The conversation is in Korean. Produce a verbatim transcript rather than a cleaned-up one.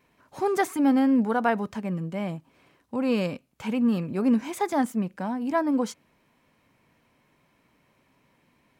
혼자 쓰면은 뭐라 말 못하겠는데 우리 대리님 여기는 회사지 않습니까? 일하는 곳이